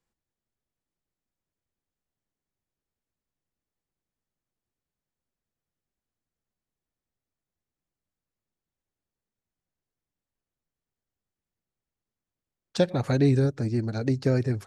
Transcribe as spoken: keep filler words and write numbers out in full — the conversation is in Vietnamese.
Chắc là phải đi thôi, từ vì mình đã đi chơi thì